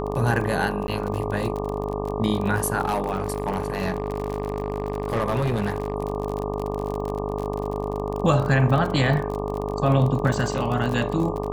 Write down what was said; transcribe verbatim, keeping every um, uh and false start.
penghargaan yang lebih baik di masa awal sekolah saya. Kalau kamu gimana? Wah, keren banget ya. Kalau untuk prestasi olahraga tuh